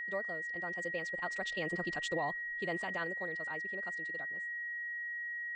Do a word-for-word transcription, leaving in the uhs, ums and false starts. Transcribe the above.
The door closed, and Dantes advanced with outstretched hands until he touched the wall. He then sat down in the corner until his eyes became accustomed to the darkness.